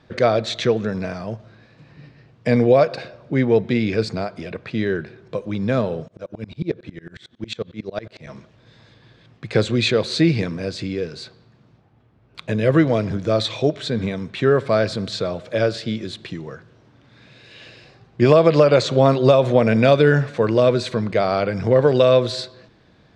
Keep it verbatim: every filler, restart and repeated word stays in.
God's children now, and what we will be has not yet appeared, but we know that when he appears, we shall be like him, because we shall see him as he is. And everyone who thus hopes in him purifies himself as he is pure. Beloved, let us one, love one another, for love is from God, and whoever loves